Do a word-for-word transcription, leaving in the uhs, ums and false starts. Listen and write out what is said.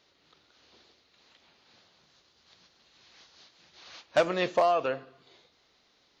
Heavenly Father,